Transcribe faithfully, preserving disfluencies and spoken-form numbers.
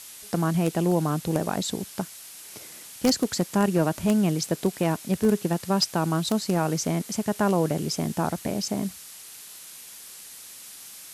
auttamaan heitä luomaan tulevaisuutta. Keskukset tarjoavat hengellistä tukea ja pyrkivät vastaamaan sosiaaliseen sekä taloudelliseen tarpeeseen.